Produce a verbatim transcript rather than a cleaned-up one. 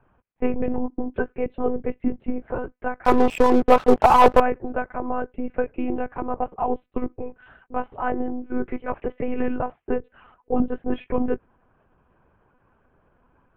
zehn Minuten, das geht schon ein bisschen tiefer. Da kann man schon Sachen verarbeiten, da kann man tiefer gehen, da kann man was ausdrücken, was einen wirklich auf der Seele lastet. Und es ist eine Stunde